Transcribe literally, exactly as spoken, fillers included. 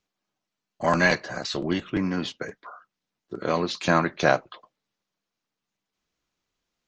Arnett has a weekly newspaper, the Ellis County Capital.